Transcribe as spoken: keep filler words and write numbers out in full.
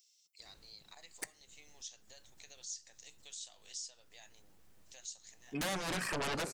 يعني عارف اه ان في مشادات وكده، بس كانت ايه القصة او ايه السبب يعني إن تحصل خناقة؟ لا، مرخم على ده